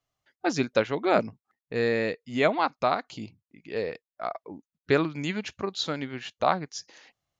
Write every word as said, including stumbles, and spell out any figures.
mas ele tá jogando. É, e é um ataque, é, a, pelo nível de produção e nível de targets,